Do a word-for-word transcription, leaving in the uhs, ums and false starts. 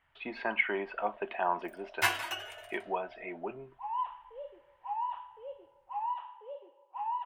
few centuries of the town's existence. It was a wooden